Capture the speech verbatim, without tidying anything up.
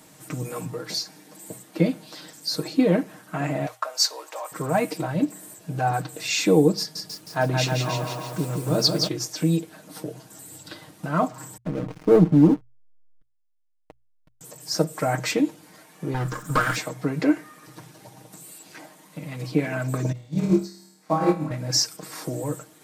two numbers. Okay, so here I have console.writeLine that shows addition of two numbers, which is three and four. Now I'm going to preview subtraction with dash operator, and here I'm going to use five minus four